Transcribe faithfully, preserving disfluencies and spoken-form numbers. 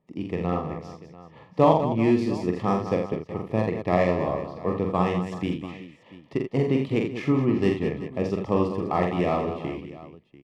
the economics. Dalton uses the concept of prophetic dialogues or divine speech to indicate true religion as opposed to ideology.